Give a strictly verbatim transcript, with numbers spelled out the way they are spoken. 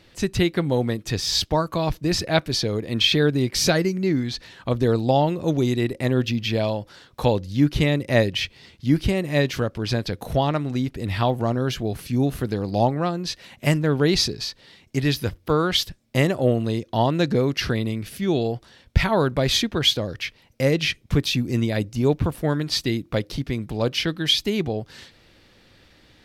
to take a moment to spark off this episode and share the exciting news of their long-awaited energy gel called UCAN Edge. UCAN Edge represents a quantum leap in how runners will fuel for their long runs and their races. It is the first and only on-the-go training fuel powered by Superstarch. Edge puts you in the ideal performance state by keeping blood sugar stable